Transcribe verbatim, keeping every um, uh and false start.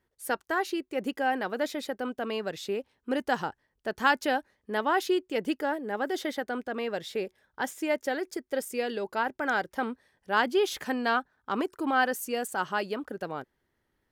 सप्ताशीत्यधिक नवदशशतं तमे वर्षे मृतः तथा च नवाशीत्यधिक नवदशशतं तमे वर्षे अस्य चलच्चित्रस्य लोकार्पणार्थं राजेश खन्ना अमितकुमारस्य साहाय्यं कृतवान्।